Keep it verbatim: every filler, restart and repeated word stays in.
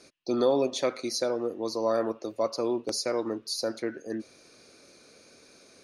The Nolichucky settlement was aligned with the Watauga settlement centered in